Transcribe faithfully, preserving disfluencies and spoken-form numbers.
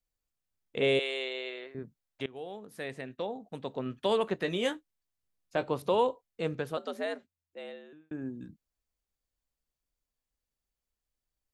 Eh, llegó, se sentó junto con todo lo que tenía, se acostó, empezó a toser. Él